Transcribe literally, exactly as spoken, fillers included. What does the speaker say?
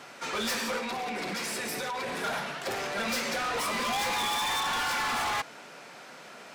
But live for the moment, make sense, don't it? Now make dollars,